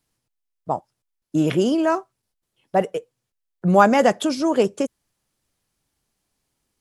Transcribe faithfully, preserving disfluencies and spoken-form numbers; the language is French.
Bon, il rit, là. Ben, Mohamed a toujours été